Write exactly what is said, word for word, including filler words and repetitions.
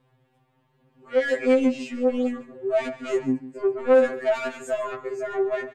Where is your weapon? The word of God is our weapon.